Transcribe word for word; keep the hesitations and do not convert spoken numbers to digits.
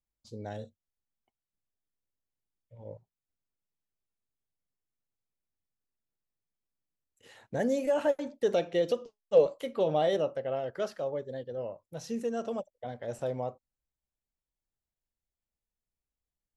しれない。何が入ってたっけちょっと結構前だったから詳しくは覚えてないけど、まあ、新鮮なトマトとかなんか野菜もあって、